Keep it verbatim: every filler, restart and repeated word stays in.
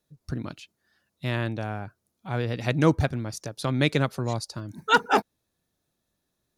pretty much. And uh, I had, had no pep in my step, so I'm making up for lost time.